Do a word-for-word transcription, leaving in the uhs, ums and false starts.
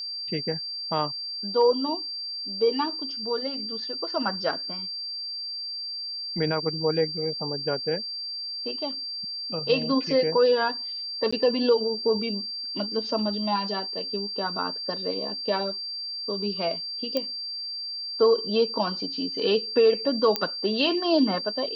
ठीक है। हाँ। दोनों बिना कुछ बोले एक दूसरे को समझ जाते हैं। बिना कुछ बोले एक दूसरे समझ जाते हैं। ठीक है। एक हाँ दूसरे ठीक है। को, या कभी कभी लोगों को भी मतलब समझ में आ जाता है कि वो क्या बात कर रहे हैं या क्या तो भी है। ठीक है। तो ये कौन सी चीज है? एक पेड़ पे दो पत्ते, ये मेन है, पता है।